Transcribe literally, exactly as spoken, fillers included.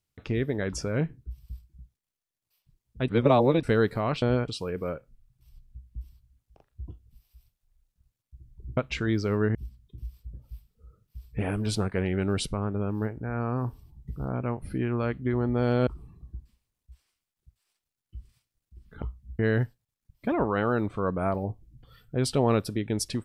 caving, I'd say. I live it all in it very cautiously, but got trees over here. Yeah, I'm just not gonna even respond to them right now. I don't feel like doing that. Here, kind of raring for a battle. I just don't want it to be against two